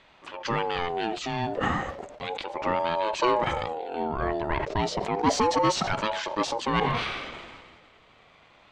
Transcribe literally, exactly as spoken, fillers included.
Joining YouTube. Thank you for joining YouTube. You're in the right place if you listen to this, and you should listen to it.